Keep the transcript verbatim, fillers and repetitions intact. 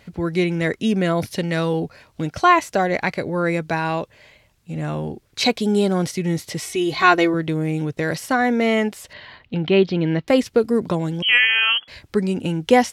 people were getting their emails to know when class started, I could worry about, you know, checking in on students to see how they were doing with their assignments, engaging in the Facebook group, going, bringing in guest